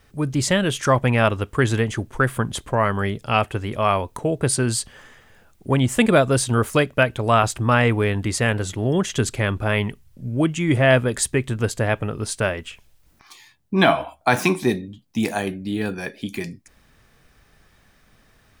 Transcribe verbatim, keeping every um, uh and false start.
With DeSantis dropping out of the presidential preference primary after the Iowa caucuses, when you think about this and reflect back to last May when DeSantis launched his campaign, would you have expected this to happen at this stage? No. I think that the idea that he could